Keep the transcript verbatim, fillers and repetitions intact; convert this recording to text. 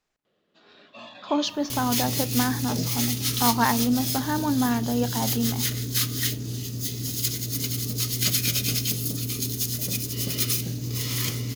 خوش به سعادتت مهناز خانم. آقا علی مثل همون مردای قدیمه.